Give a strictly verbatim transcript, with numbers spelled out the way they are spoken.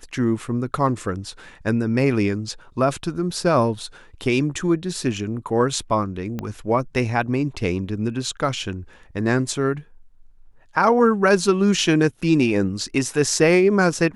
withdrew from the conference, and the Malians, left to themselves, came to a decision corresponding with what they had maintained in the discussion, and answered, "Our resolution, Athenians, is the same as it